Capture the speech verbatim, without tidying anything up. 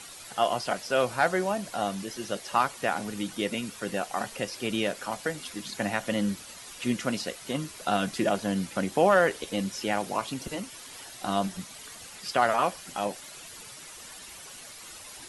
I'll, I'll start. So, hi everyone. Um, this is a talk that I'm going to be giving for the Arc Cascadia conference, which is going to happen in June twenty-second, uh, two thousand twenty-four in Seattle, Washington. Um, to start off, I'll